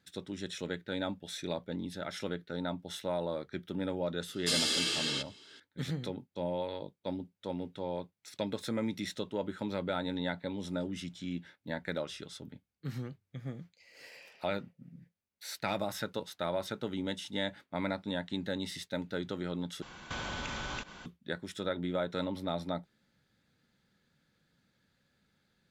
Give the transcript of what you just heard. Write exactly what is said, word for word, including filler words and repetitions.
jistotu, že člověk, který nám posílá peníze a člověk, který nám poslal kryptoměnovou adresu, jede na ten samý. Jo. Takže to, to, tomu, tomu to, v tomto chceme mít jistotu, abychom zabránili nějakému zneužití nějaké další osoby. Uh-huh, uh-huh. Ale stává se to, stává se to výjimečně, máme na to nějaký interní systém, který to vyhodnocuje. Jak už to tak bývá, je to jenom z náznak.